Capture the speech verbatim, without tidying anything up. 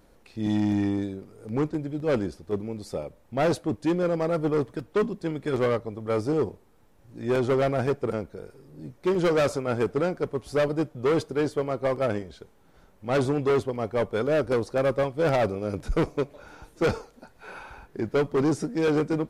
que é muito individualista, todo mundo sabe. Mas para o time era maravilhoso, porque todo time que ia jogar contra o Brasil ia jogar na retranca. E quem jogasse na retranca precisava de dois, três para marcar o Garrincha. Mais um, dois para marcar o Pelé, os caras estavam ferrados, né? Então, então, por isso que a gente não